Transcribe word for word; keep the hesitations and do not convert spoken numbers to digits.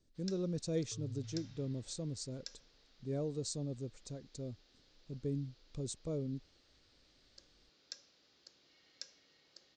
In the limitation of the Dukedom of Somerset, the elder son of the Protector had been postponed